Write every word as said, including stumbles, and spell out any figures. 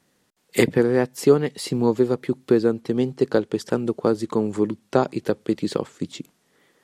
e per reazione si muoveva più pesantemente calpestando quasi con voluttà i tappeti soffici.